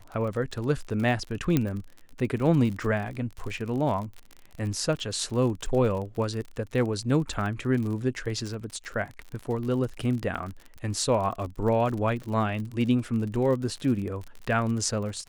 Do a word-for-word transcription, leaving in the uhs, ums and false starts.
However, to lift the mass between them, they could only drag and push it along, and such a slow toil was it that there was no time to remove the traces of its track before Lilith came down and saw a broad white line leading from the door of the studio down the cellar steps.